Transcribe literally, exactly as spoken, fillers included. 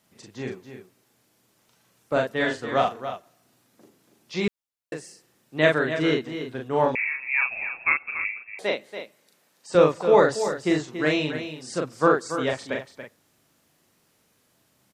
to do. But there's the rub. Jesus never did the normal thing. So, of course, his reign subverts the expectation.